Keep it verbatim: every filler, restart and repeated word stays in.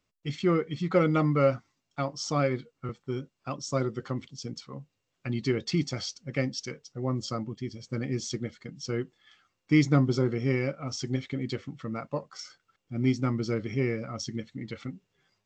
if you're if you've got a number outside of the outside of the confidence interval and you do a t-test against it, a one sample t-test, then it is significant. So these numbers over here are significantly different from that box, and these numbers over here are significantly different.